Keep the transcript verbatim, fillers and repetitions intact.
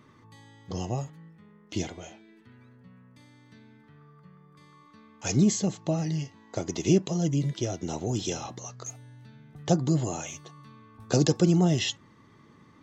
Глава первая. Они совпали, как две половинки одного яблока. Так бывает, когда понимаешь,